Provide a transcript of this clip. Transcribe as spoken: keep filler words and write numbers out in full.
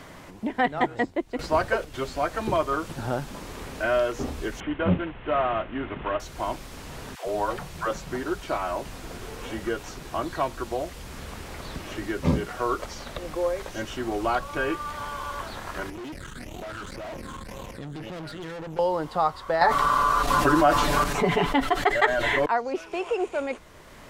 just like a just like a mother, uh-huh. as if she doesn't uh, use a breast pump or breastfeed her child, she gets uncomfortable. She gets it hurts, and she will lactate and weep by herself. And becomes irritable and talks back. Pretty much. Are we speaking from?